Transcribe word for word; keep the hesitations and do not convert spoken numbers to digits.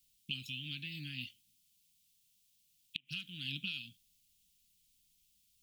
ปล่อยของออกมาได้ยังไงผิดพลาดตรงไหนหรือเปล่า